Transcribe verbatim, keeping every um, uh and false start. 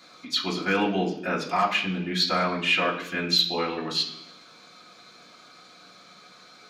It was available as option. The new styling shark fin spoiler was